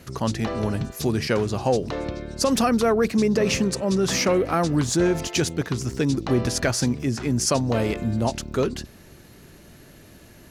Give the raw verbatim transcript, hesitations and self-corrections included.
content warning for the show as a whole. Sometimes our recommendations on this show are reserved just because the thing that we're discussing is in some way not good.